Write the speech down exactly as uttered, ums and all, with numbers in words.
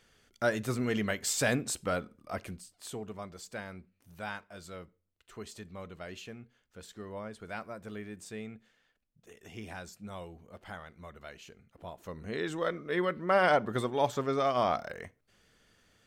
Uh, it doesn't really make sense, but I can sort of understand that as a twisted motivation for Screw Eyes. Without that deleted scene, he has no apparent motivation apart from he's went he went mad because of loss of his eye.